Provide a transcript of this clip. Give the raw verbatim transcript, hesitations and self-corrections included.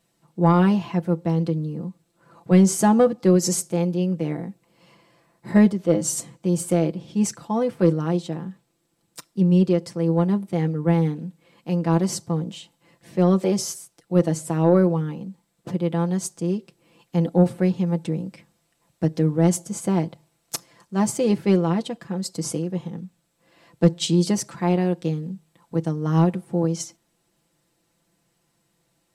Why have you abandoned you?" When some of those standing there heard this, they said, "He's calling for Elijah." Immediately one of them ran and got a sponge, filled it with a sour wine, put it on a stick, and offered him a drink. But the rest said, "Let's see if Elijah comes to save him." But Jesus cried out again with a loud voice,